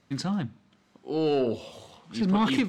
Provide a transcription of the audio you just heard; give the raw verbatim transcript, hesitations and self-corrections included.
in time. Oh, this is market